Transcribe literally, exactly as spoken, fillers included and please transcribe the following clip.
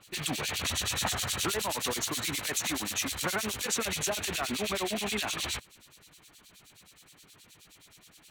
Le moto esclusivi pezzi unici verranno personalizzate da Numero uno Milano.